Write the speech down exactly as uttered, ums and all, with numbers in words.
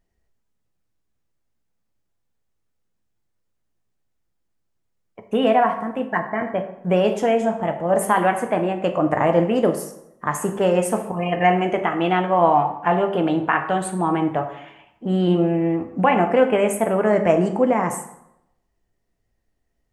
Sí, era bastante impactante. De hecho, ellos para poder salvarse tenían que contraer el virus. Así que eso fue realmente también algo, algo que me impactó en su momento. Y mm, bueno, creo que de ese rubro de películas